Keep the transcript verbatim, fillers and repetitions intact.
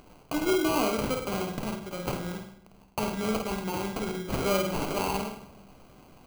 And you know that I am confident in you. I've made up my mind to enjoy my life.